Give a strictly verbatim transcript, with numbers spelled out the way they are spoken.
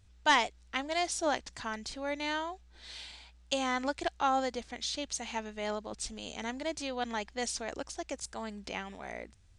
But I'm going to select contour now and look at all the different shapes I have available to me. And I'm going to do one like this where it looks like it's going downward.